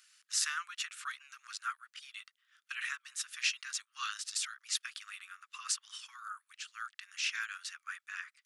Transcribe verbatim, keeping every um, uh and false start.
The sound which had frightened them was not repeated, but it had been sufficient as it was to start me speculating on the possible horror which lurked in the shadows at my back.